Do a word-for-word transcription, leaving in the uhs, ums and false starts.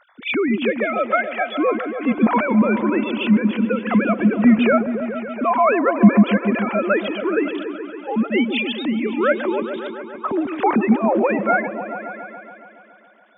Sure you check out our back catalog. Even though most latest she mentioned those coming up in the future, I highly recommend checking out her latest release on the H C Records called Finding Our Way Back.